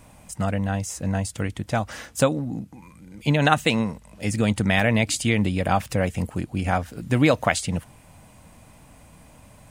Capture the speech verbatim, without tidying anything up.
It's not a nice a nice story to tell. So, you know, nothing is going to matter next year and the year after. I think we, we have the real question of